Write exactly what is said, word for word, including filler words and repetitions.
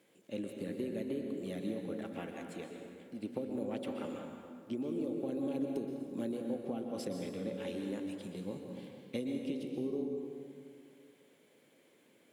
Eluf piero adek gadek mia ariyo kod apar gachiel. Ripodno wacho kama: gimomiyo kwan mar dhok mane okwal osemedore ahinya e kindego en nikech oro